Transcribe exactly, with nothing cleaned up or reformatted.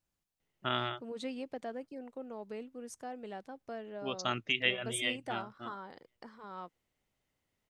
हाँ, तो मुझे ये पता था कि उनको नोबेल पुरस्कार मिला था, पर वो अ, शांति है या नहीं बस है, यही था। हाँ हाँ। हाँ हाँ,